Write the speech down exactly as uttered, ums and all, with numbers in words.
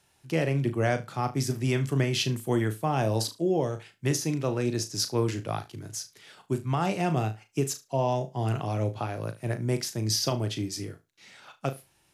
forgetting to grab copies of the information for your files, or missing the latest disclosure documents. With MyEmma, it's all on autopilot, and it makes things so much easier. A